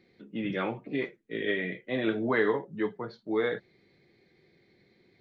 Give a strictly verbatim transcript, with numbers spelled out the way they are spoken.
Y digamos que eh, en el juego yo pues pude